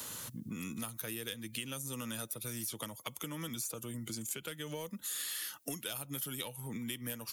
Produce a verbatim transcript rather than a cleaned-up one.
nach dem Karriereende gehen lassen, sondern er hat tatsächlich sogar noch abgenommen, ist dadurch ein bisschen fitter geworden und er hat natürlich auch nebenher noch